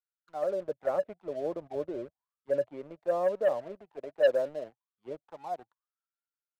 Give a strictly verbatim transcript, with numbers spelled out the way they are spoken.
அதனால இந்த டிராபிக்ல ஓடும் போது எனக்கு என்னைக்காவது அமைதி கிடைக்காதான்னு ஏக்கமா இருக்கு.